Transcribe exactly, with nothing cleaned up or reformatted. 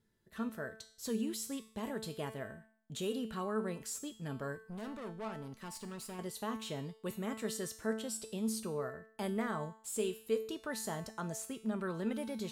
comfort, so you sleep better together. J D Power ranks Sleep Number number one in customer satisfaction with mattresses purchased in-store. And now, save fifty percent on the Sleep Number limited edition